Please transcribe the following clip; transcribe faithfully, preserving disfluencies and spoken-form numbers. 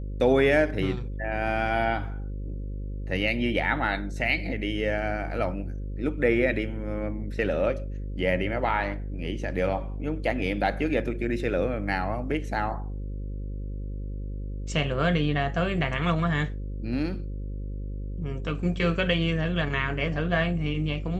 Tôi á, thì Ừ. à, thời gian dư dả mà sáng thì đi à, ở lộn, lúc đi á, đi um, xe lửa, về đi máy bay, nghĩ sao được không, giống trải nghiệm, tại trước giờ tôi chưa đi xe lửa lần nào, không biết sao. Xe lửa đi là tới Đà Nẵng luôn á hả? Ừ. Ừ, tôi cũng chưa có đi thử lần nào để thử coi thì vậy cũng